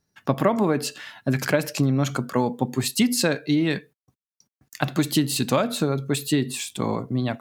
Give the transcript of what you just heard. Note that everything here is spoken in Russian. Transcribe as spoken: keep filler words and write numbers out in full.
Попробовать — это как раз-таки немножко про попуститься и отпустить ситуацию, отпустить, что меня